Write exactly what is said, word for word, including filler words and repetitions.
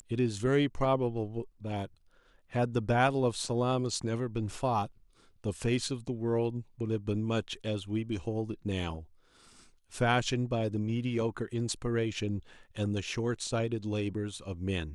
it is very probable that, had the Battle of Salamis never been fought, the face of the world would have been much as we behold it now, fashioned by the mediocre inspiration and the short-sighted labors of men.